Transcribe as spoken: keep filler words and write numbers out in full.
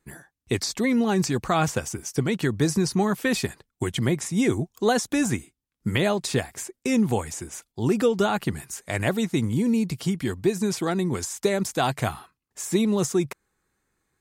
It streamlines your processes to make your business more efficient, which makes you less busy. Mail checks, invoices, legal documents, and everything you need to keep your business running with Stamps dot com. Seamlessly